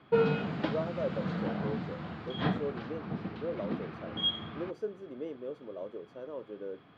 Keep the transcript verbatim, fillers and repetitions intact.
不知道他在等走多久，或是说里面有没有老韭菜。如果甚至里面也没有什么老韭菜，那我觉得